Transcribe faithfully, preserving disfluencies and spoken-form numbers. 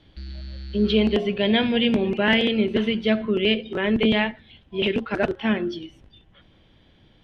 Ingendo zigana muri Mumbai nizo zijya kure RwandAir yaherukaga gutangiza.